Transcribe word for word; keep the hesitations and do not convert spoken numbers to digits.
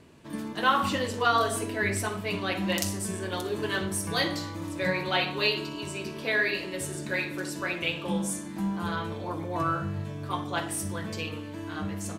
An option as well is to carry something like this. This is an aluminum splint. It's very lightweight, easy to carry, and this is great for sprained ankles um, or more complex splinting um, if something